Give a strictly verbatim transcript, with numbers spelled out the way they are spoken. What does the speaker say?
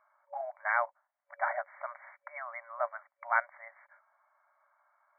Old now, but I have some skill in lovers' glances.